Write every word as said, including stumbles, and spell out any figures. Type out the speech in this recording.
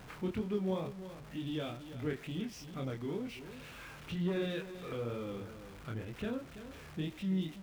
Autour de moi, il y a Greg Keith, à ma gauche, qui est euh, américain et qui